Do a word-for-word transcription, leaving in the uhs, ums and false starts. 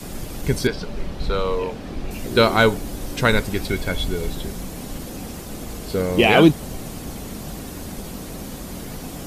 consistently. So the, I try not to get too attached to those two. So yeah, yeah. I would.